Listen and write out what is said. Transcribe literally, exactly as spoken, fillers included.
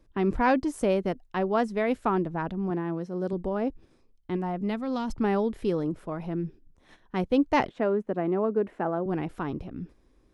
I'm proud to say that I was very fond of Adam when I was a little boy, and I have never lost my old feeling for him. I think that shows that I know a good fellow when I find him.